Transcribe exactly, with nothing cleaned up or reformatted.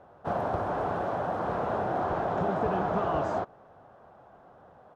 Confident pass.